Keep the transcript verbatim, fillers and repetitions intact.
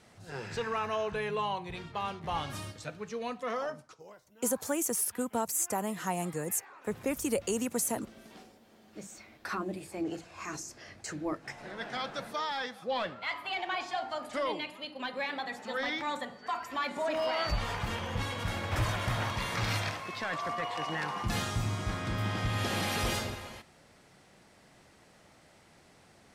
Sit around all day long eating bonbons. Is that what you want for her? Of course not. Is a place to scoop up stunning high-end goods for fifty to eighty percent. This comedy thing, it has to work. I'm gonna count to five. One. That's the end of my show, folks. Tune in next week when my grandmother steals three, my pearls and fucks my boyfriend. Four. We charge for pictures now.